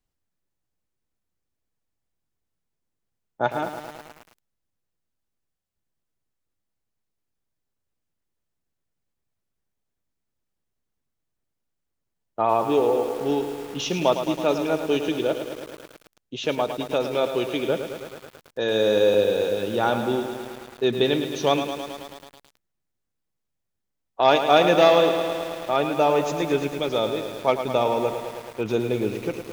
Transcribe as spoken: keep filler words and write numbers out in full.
Aha. Abi o bu işin maddi tazminat boyutu girer. İşe maddi tazminat boyutu girer. Ee, yani bu e, benim şu an a- aynı dava aynı dava içinde gözükmez abi. Farklı davalar özelinde gözükür.